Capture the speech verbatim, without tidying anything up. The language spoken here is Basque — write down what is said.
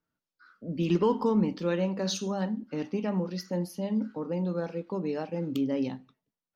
Bilboko metroaren kasuan, erdira murrizten zen ordaindu beharreko bigarren bidaia.